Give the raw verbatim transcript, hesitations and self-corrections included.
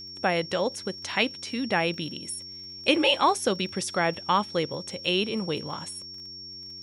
by adults with type two diabetes. It may also be prescribed off-label to aid in weight loss.